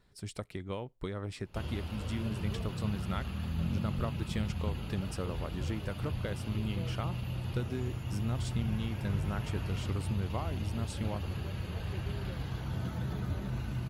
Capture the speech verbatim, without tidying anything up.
coś takiego, pojawia się taki jakiś dziwny, zniekształcony znak, że naprawdę ciężko tym celować. Jeżeli ta kropka jest mniejsza, wtedy znacznie mniej ten znak się też rozmywa i znacznie łatwiej.